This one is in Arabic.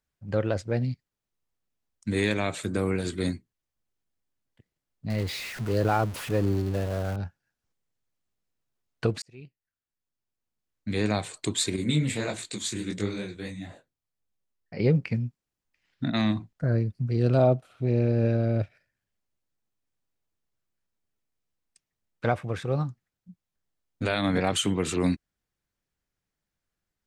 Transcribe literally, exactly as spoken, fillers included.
الدوري الاسباني. بيلعب في الدوري الأسباني. ماشي، بيلعب في التوب ثلاثة. بيلعب في التوب ثلاثة. مين مش هيلعب في التوب ثلاثة في الدوري الأسباني يعني؟ يمكن. اه. طيب بيلعب في بيلعب في برشلونة. لا، ما بيلعبش في برشلونة.